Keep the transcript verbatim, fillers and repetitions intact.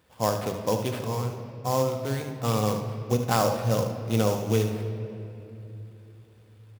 hard to focus on all of the three um, without help. You know, with